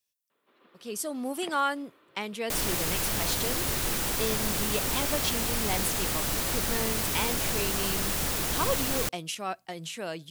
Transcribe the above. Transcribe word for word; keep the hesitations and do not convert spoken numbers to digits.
Okay, so moving on, Andrea, to the next question. In the ever-changing landscape of recruitment and training, how do you ensure ensure